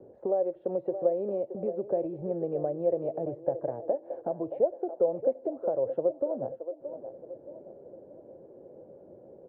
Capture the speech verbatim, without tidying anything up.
славившемуся своими безукоризненными манерами аристократа, обучаться тонкостям хорошего тона.